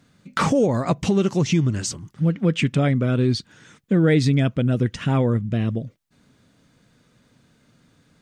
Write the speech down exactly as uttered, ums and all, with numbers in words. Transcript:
core of political humanism. What, what you're talking about is they're raising up another Tower of Babel.